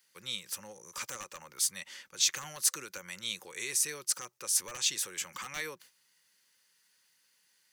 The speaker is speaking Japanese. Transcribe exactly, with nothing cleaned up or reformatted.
にその方々のですね時間を作るためにこう衛星を使った素晴らしいソリューションを考えよう